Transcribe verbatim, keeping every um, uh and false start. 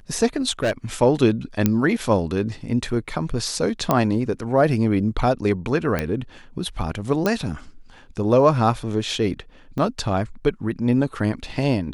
The second scrap folded and refolded into a compass so tiny that the writing had been partly obliterated was part of a letter, the lower half of a sheet, not typed but written in a cramped hand.